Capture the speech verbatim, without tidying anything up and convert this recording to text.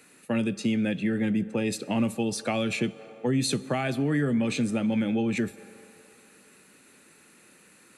front of the team that you were going to be placed on a full scholarship? Were you surprised? What were your emotions in that moment? What was your